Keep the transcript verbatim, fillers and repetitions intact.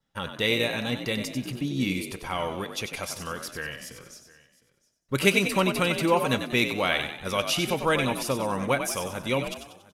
how data and identity can be used to power richer customer experiences. We're kicking twenty twenty-two off in a big way, as our Chief Operating Officer Lauren Wetzel had the opportunity